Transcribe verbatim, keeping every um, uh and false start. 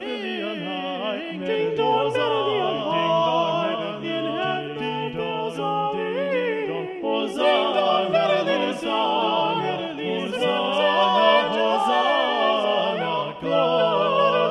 Ding dong, ding dong, in heaven, ding dong, ding dong, Hosanna, Hosanna, Hosanna, Hosanna, God.